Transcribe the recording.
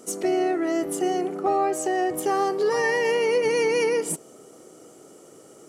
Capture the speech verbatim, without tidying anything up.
Spirits in corsets and lace,